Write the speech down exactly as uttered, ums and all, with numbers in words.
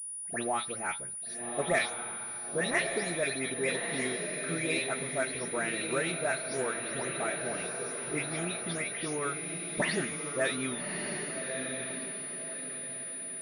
and watch what happens. Okay, the next thing you got to do to be able to create a professional brand and raise that score to twenty-five twenty is you need to make sure that you